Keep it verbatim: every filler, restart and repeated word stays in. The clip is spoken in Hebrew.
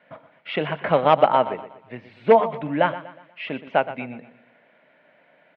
של הכרה בעוול, וזו הגדולה של פסק דין